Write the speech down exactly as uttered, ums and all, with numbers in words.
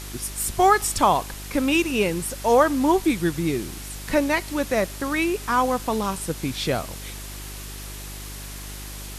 sports talk, comedians, or movie reviews. Connect with that three-hour philosophy show.